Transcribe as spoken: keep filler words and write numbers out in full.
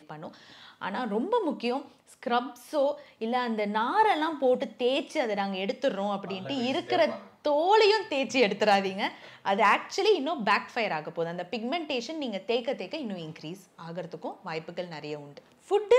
பண்ணும். ஆனால் ரொம்ப முக்கியம் ஸ்க்ரப்ஸோ இல்லை அந்த நாரெல்லாம் போட்டு தேய்ச்சி அதை நாங்கள் எடுத்துடுறோம் அப்படின்ட்டு இருக்கிற தோலையும் தேய்ச்சி எடுத்துடாதீங்க. அது ஆக்சுவலி இன்னும் பேக் ஃபயர் ஆக போகுது. அந்த பிக்மெண்டேஷன் நீங்கள் தேய்க்க தேய்க்க இன்னும் இன்க்ரீஸ் ஆகிறதுக்கும் வாய்ப்புகள் நிறைய உண்டு. ஃபுட்டு